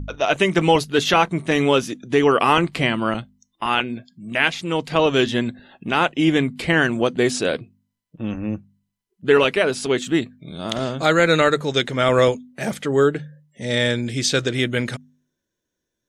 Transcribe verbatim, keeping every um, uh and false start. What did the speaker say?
I think the most the shocking thing was they were on camera on national television, not even caring what they said. Mm-hmm. They're like, yeah, this is the way it should be. Uh, I read an article that Kamau wrote afterward, and he said that he had been